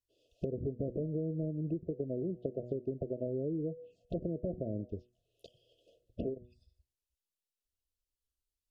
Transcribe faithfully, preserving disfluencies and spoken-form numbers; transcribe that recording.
Por ejemplo, tengo un disco que me gusta, que hace tiempo que no había oído, esto me pasa antes. Pues,